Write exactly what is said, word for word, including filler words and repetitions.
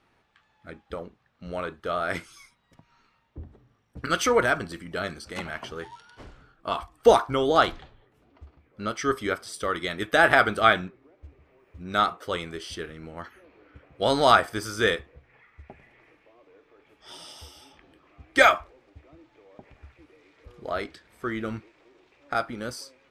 I don't want to die. I'm not sure what happens if you die in this game, actually. Ah, fuck, no light! I'm not sure if you have to start again. If that happens, I'm not playing this shit anymore. One life, this is it. Go! Light, freedom, happiness.